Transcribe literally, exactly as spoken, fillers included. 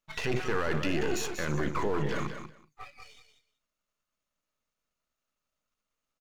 take their ideas and record them.